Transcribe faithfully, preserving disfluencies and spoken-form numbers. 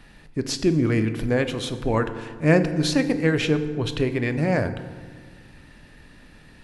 It stimulated financial support, and the second airship was taken in hand.